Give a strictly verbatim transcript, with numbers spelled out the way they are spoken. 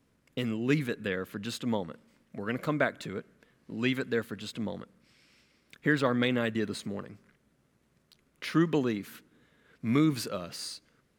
and leave it there for just a moment. We're going to come back to it. Leave it there for just a moment. Here's our main idea this morning. True belief moves us